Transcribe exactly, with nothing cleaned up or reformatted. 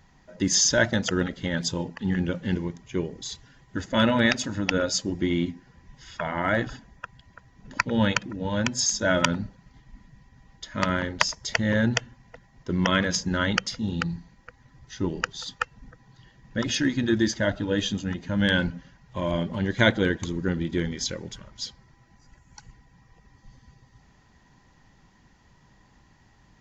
these seconds are going to cancel and you're going to end up with joules. Your final answer for this will be five point one seven times ten to the minus nineteen joules. Make sure you can do these calculations when you come in uh, on your calculator, because we're going to be doing these several times.